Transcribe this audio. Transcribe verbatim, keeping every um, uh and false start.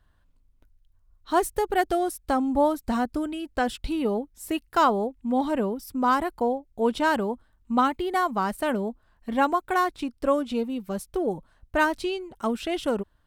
હસ્તપ્રતો, સ્તંભો, ધાતુની તષ્ઠીઓ, સિક્કાઓ, મહોરો, સ્મારકો, ઓજારો, માટીના વાસણો, રમકડાં ચિત્રો જેવી વસ્તુઓ પ્રાચીન અવશેષોરૂપે